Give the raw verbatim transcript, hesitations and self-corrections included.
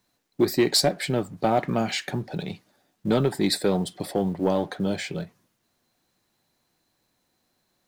With the exception of Badmaash Company, none of these films performed well commercially.